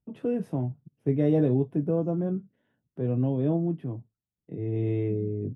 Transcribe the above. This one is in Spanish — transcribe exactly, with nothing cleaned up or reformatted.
mucho de eso. Sé que a ella le gusta y todo también, pero no veo mucho. Eh,